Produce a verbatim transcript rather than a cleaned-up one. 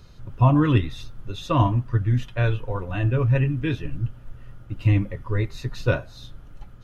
Upon release, the song, produced as Orlando had envisioned, became a great success.